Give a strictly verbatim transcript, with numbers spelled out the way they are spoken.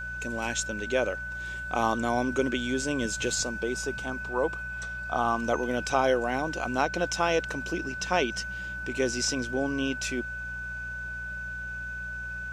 can lash them together. Um, now I'm going to be using is just some basic hemp rope um, that we're going to tie around. I'm not going to tie it completely tight because these things will need to